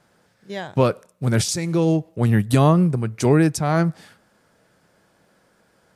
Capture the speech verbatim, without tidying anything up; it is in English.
Yeah. But when they're single, when you're young, the majority of the time,